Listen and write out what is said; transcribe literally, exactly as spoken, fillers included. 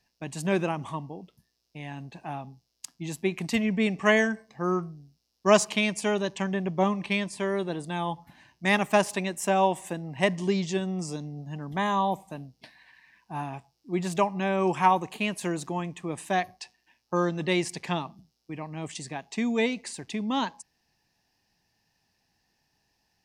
But just know that I'm humbled. And um, you just be continue to be in prayer. Her breast cancer that turned into bone cancer that is now manifesting itself in head lesions and in her mouth. And uh, we just don't know how the cancer is going to affect her in the days to come. We don't know if she's got two weeks or two months.